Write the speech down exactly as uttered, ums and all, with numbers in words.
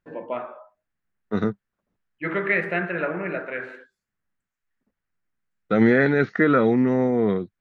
papá. Ajá. Yo creo que está entre la uno y la tres. También es que la uno